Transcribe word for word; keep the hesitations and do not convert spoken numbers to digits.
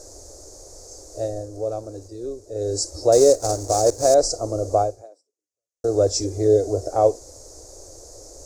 And what I'm going to do is play it on bypass. I'm going to bypass it, let you hear it without